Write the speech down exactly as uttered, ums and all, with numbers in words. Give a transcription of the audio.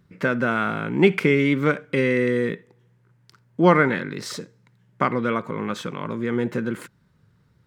da Nick Cave e Warren Ellis. Parlo della colonna sonora, ovviamente del film.